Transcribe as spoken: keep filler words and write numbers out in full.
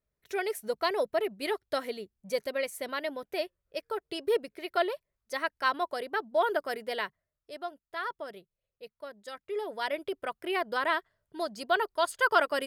electronics ଦୋକାନ ଉପରେ ବିରକ୍ତ ହେଲି, ଯେତେବେଳେ ସେମାନେ ମୋତେ ଏକ ଟିଭି ବିକ୍ରି କଲେ ଯାହା କାମ କରିବା ବନ୍ଦ କରିଦେଲା, ଏବଂ ତା'ପରେ ଏକ ଜଟିଳ ୱାରେଣ୍ଟି ପ୍ରକ୍ରିୟା ଦ୍ୱାରା ମୋ ଜୀବନ କଷ୍ଟକର କରି